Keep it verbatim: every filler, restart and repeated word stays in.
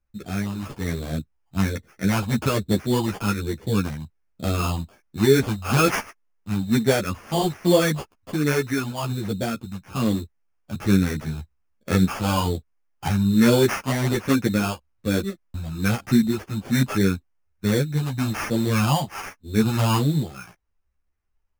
I understand that. I, and as we talked before we started recording, um, yours is just, you've got a full-fledged teenager and one who's about to become a teenager. And so I know it's scary to think about, but in the not too distant future, they're going to be somewhere else, living their own life.